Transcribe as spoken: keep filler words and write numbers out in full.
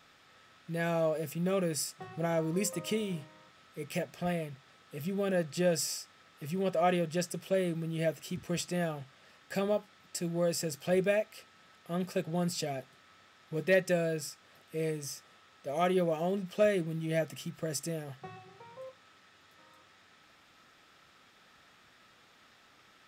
Now, if you notice, when I released the key, it kept playing. If you want to just, if you want the audio just to play when you have the key pushed down, come up to where it says playback, unclick one shot. What that does is the audio will only play when you have the key pressed down.